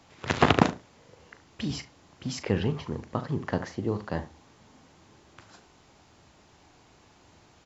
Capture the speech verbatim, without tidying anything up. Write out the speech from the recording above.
Пись, писька женщины пахнет как селедка.